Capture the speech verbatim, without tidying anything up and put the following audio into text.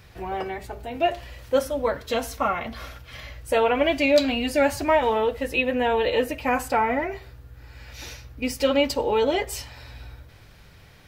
one or something, but this will work just fine. So what I'm going to do, I'm going to use the rest of my oil, because even though it is a cast iron, you still need to oil it.